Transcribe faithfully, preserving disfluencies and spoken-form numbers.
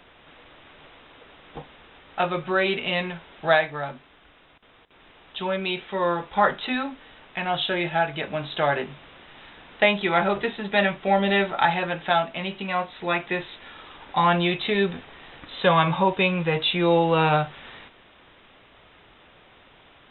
of a braid-in rag rub. Join me for part two, and I'll show you how to get one started. Thank you. I hope this has been informative. I haven't found anything else like this on YouTube, so I'm hoping that you'll uh,